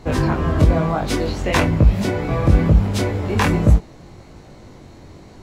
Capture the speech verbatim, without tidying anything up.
Look, I'm gonna go watch this thing. This is